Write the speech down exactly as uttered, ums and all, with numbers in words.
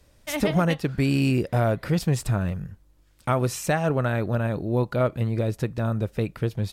Still want it to be uh, Christmas time. I was sad when I when I woke up and you guys took down the fake Christmas